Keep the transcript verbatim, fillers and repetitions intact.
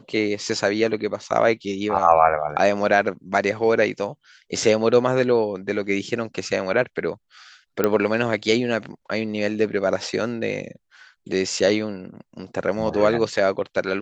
que se sabía lo que pasaba y que Ah, iba vale, vale. a demorar varias horas y todo. Y se demoró más de lo, de lo que dijeron que se iba a demorar, pero, pero por lo menos aquí hay una, hay un nivel de preparación de, de si hay un, un terremoto Muy o algo, bien. se va a cortar la luz.